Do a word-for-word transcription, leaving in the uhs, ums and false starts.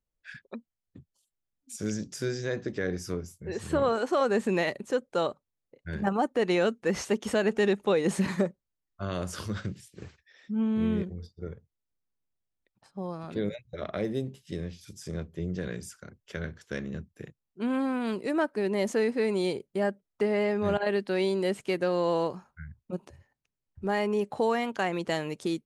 通じ、通じないときありそうですね、それは。そう、そうですね。ちょっと、はい。黙ってるよって指摘されてるっぽいです。ああ、そうなんですね。うええ、ん。面白い。そうなんけど、です。なんか、アイデンティティの一つになっていいんじゃないですか、キャラクターになって。うん、うまくね、そういうふうにやってもはい。らえるといいんですけど、ま前に講演会みたいなので聞い